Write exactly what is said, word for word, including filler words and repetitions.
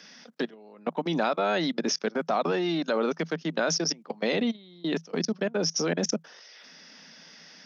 pero no comí nada y me desperté tarde y la verdad es que fui al gimnasio sin comer y estoy sufriendo, estoy en esto.